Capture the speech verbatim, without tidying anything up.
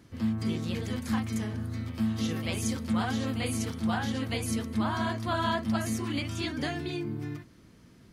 Délire de tracteur. Je veille sur toi, je veille sur toi, je veille sur toi, toi, toi, sous les tirs de mine.